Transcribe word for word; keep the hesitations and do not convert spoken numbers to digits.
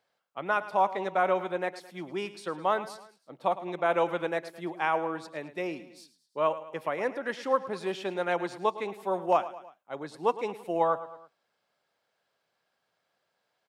I'm not talking about over the next few weeks or months. I'm talking about over the next few hours and days. Well, if I entered a short position, then I was looking for what? I was looking for